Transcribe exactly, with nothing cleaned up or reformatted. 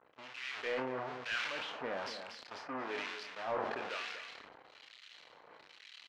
Daniel, that much chance to see what he was about to conduct.